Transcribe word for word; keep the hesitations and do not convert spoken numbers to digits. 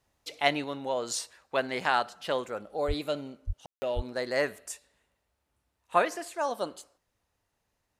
anyone was when they had children, or even how long they lived. How is this relevant?